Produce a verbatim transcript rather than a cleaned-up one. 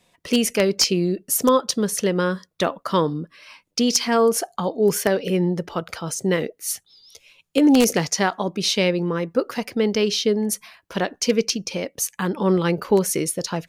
please go to smart muslimah dot com. Details are also in the podcast notes. In the newsletter, I'll be sharing my book recommendations, productivity tips, and online courses that I've